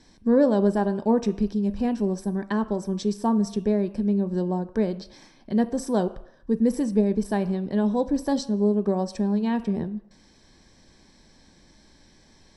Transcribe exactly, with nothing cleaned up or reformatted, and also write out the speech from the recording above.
Marilla was at an orchard picking a panful of summer apples when she saw Mister Barry coming over the log bridge, and up the slope, with Missus Barry beside him and a whole procession of little girls trailing after him.